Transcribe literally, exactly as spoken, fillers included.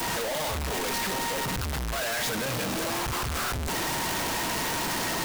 They all always killed him. Might have actually been him.